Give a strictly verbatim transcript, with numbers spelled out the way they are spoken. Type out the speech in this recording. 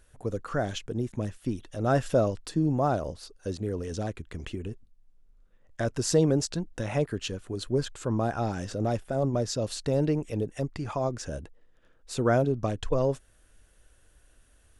with a crash beneath my feet, and I fell two miles, as nearly as I could compute it. At the same instant, the handkerchief was whisked from my eyes, and I found myself standing in an empty hogshead, surrounded by twelve